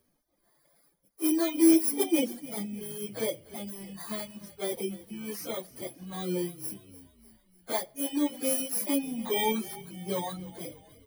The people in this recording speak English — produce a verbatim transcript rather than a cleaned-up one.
In order to lift and lead and enhanced by the use of technology, but innovation goes beyond it.